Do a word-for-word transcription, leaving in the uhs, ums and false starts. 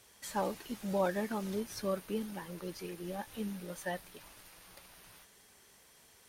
To the south it bordered on the Sorbian language area in Lusatia.